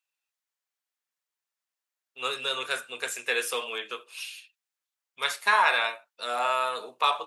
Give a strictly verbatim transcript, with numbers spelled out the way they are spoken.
Nu- nu- Nunca, nunca se interessou muito. Mas, cara, ah, o papo